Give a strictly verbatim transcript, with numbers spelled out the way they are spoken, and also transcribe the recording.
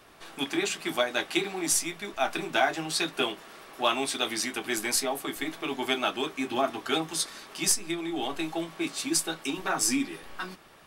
no trecho que vai daquele município a Trindade, no Sertão. O anúncio da visita presidencial foi feito pelo governador Eduardo Campos, que se reuniu ontem com um petista em Brasília.